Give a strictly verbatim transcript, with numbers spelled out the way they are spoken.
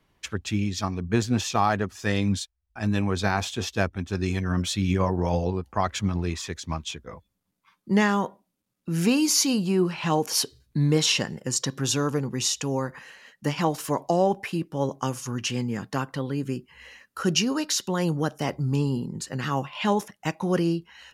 expertise on the business side of things, and then was asked to step into the interim C E O role approximately six months ago. Now, V C U Health's mission is to preserve and restore the health for all people of Virginia. Doctor Levy, could you explain what that means and how health equity,